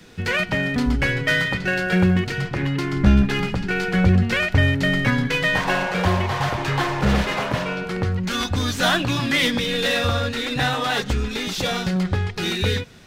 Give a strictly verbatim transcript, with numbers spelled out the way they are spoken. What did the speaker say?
Ndugu zangu mimi leo ninawajulisha